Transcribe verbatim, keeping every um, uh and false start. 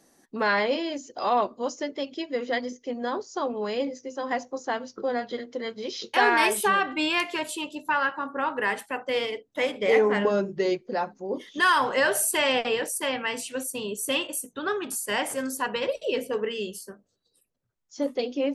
Mas, ó, você tem que ver, eu já disse que não são eles que são responsáveis por a diretoria de Eu nem estágio. sabia que eu tinha que falar com a Prograde para ter, ter ideia, Eu cara. mandei para você. Não, eu sei, eu sei, mas tipo assim, sem, se tu não me dissesse, eu não saberia sobre isso. Você tem que